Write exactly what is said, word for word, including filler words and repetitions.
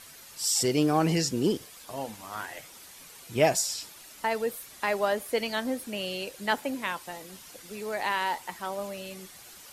sitting on his knee. Oh my. Yes. I was I was sitting on his knee. Nothing happened. We were at a Halloween